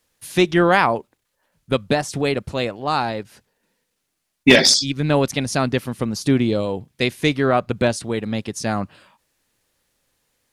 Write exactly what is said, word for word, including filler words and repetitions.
figure out the best way to play it live. Yes. Even though it's going to sound different from the studio, they figure out the best way to make it sound.